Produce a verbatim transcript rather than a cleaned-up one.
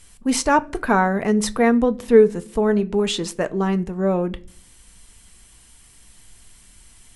We stopped the car and scrambled through the thorny bushes that lined the road.